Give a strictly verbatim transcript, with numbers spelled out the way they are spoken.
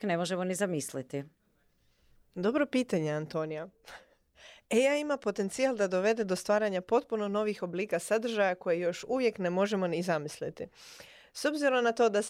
ne možemo ni zamisliti. Dobro pitanje, Antonija. A I ima potencijal da dovede do stvaranja potpuno novih oblika sadržaja koje još uvijek ne možemo ni zamisliti. S obzirom na to da